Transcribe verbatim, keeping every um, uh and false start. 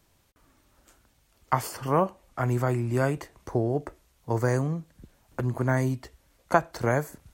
Athro anifeiliaid pob o fewn yn gwneud cartref.